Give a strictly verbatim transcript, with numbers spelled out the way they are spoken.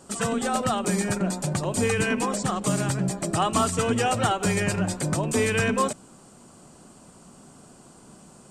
Soy habla de guerra, no miremos a parar. Jamás soy habla de guerra, no miremos.